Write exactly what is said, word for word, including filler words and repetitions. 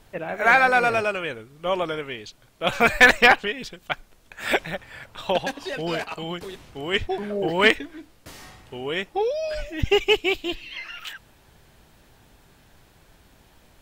Älä älä älä älä älä vielä. nolla neljä viisi. nolla neljä viisi. Oho, hui, hui, hui, hui, hui.